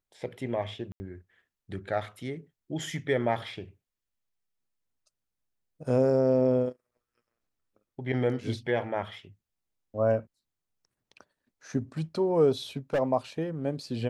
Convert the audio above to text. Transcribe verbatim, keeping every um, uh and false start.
ce petit marché de, de quartier ou supermarché, Euh, ou bien même je, hypermarché? ouais, je suis plutôt euh, supermarché, même si j'aime